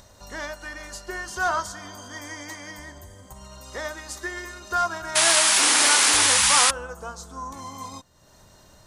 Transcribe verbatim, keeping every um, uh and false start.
Qué tristeza sin fin, qué distinta venecia si me faltas tú.